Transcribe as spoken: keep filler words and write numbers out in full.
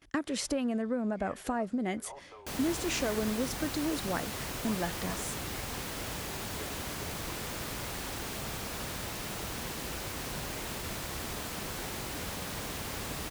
After staying in the room about five minutes, Mister Sherwin whispered to his wife and left us.